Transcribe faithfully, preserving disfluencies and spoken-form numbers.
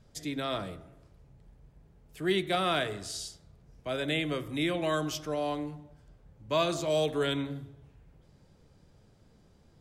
sixty-nine. Three guys by the name of Neil Armstrong, Buzz Aldrin,